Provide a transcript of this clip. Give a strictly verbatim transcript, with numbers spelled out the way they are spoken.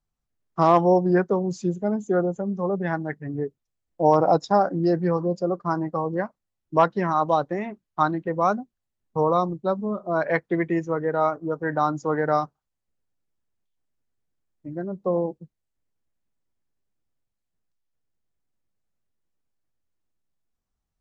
हाँ वो भी है, तो उस चीज का ना इसी वजह से हम थोड़ा ध्यान रखेंगे। और अच्छा, ये भी हो गया, चलो खाने का हो गया। बाकी हाँ, अब आते हैं खाने के बाद थोड़ा मतलब एक्टिविटीज वगैरह या फिर डांस वगैरह। ठीक है ना, तो